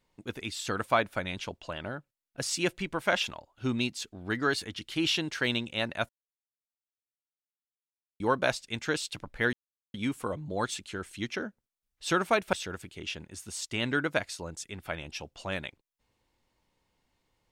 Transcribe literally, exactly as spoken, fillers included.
with a certified financial planner, a C F P professional who meets rigorous education, training, and ethics. Your best interests to prepare you for a more secure future? Certified certification is the standard of excellence in financial planning.